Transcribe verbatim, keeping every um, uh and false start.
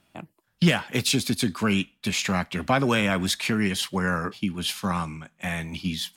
Yeah. Yeah, it's just, it's a great distractor. By the way, I was curious where he was from, and he's